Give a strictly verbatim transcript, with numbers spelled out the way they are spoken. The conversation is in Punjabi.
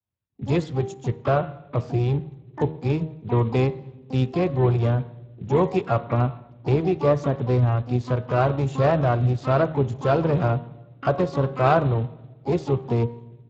ਜਿਸ ਵਿੱਚ ਚਿੱਟਾ, ਅਫੀਮ, ਭੁੱਕੀ, ਡੋਡੇ, ਟੀਕੇ, ਗੋਲੀਆਂ, ਜੋ ਕਿ ਆਪਾਂ ਇਹ ਵੀ ਕਹਿ ਸਕਦੇ ਹਾਂ ਕਿ ਸਰਕਾਰ ਦੀ ਸ਼ਹਿ ਨਾਲ ਹੀ ਸਾਰਾ ਕੁਝ ਚੱਲ ਰਿਹਾ ਅਤੇ ਸਰਕਾਰ ਨੂੰ ਇਸ ਉੱਤੇ